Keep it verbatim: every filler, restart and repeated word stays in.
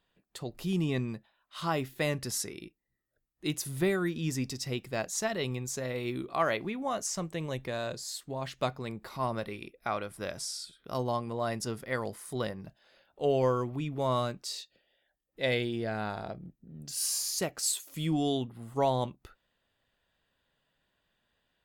Tolkienian high fantasy, it's very easy to take that setting and say, all right, we want something like a swashbuckling comedy out of this, along the lines of Errol Flynn, or we want a uh, sex-fueled romp